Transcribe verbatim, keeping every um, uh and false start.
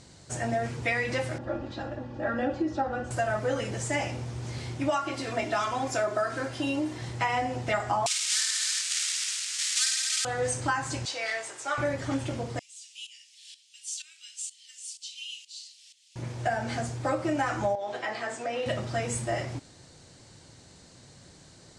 And they're very different from each other. There are no two Starbucks that are really the same. You walk into a McDonald's or a Burger King, and they're all plastic chairs. It's not a very comfortable place to be in. But Starbucks has changed, um, has broken that mold, and has made a place that